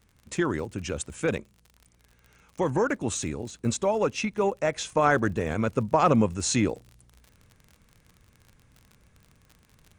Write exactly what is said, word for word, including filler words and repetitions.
material to just the fitting. For vertical seals, install a Chico X fiber dam at the bottom of the seal.